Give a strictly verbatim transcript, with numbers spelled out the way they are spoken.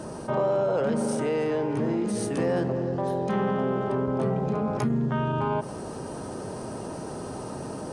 Рассеянный свет.